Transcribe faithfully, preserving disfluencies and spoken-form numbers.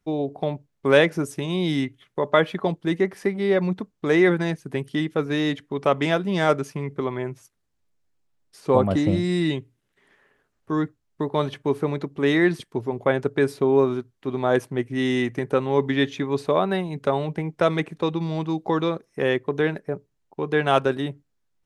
tipo, complexo, assim, e tipo, a parte que complica é que você é muito player, né? Você tem que fazer, tipo, tá bem alinhado, assim, pelo menos. Só Como assim? que por, por conta, tipo, são muito players, tipo, são quarenta pessoas e tudo mais, meio que tentando um objetivo só, né? Então tem que estar meio que todo mundo cordo, é, coorden- é, coordenado ali.